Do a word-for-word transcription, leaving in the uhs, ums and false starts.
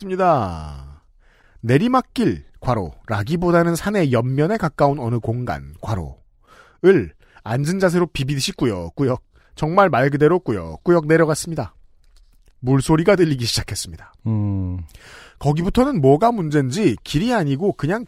입니다. 내리막길, 괄호, 라기보다는 산의 옆면에 가까운 어느 공간, 괄호,을 앉은 자세로 비비듯이 꾸역꾸역, 정말 말 그대로 꾸역꾸역 내려갔습니다. 물소리가 들리기 시작했습니다. 음. 거기부터는 뭐가 문제인지 길이 아니고 그냥